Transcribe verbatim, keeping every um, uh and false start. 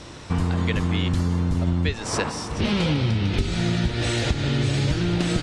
I'm gonna be a physicist.